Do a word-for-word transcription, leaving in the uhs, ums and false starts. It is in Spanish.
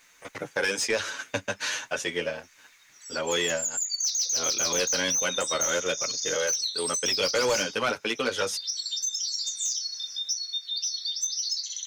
referencia, así que la, la voy a la, la voy a tener en cuenta para verla cuando quiera ver de una película. Pero bueno, el tema de las películas ya